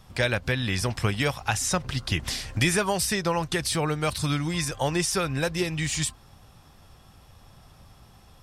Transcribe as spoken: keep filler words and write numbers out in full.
Elle appelle les employeurs à s'impliquer. Des avancées dans l'enquête sur le meurtre de Louise en Essonne. L'A D N du suspect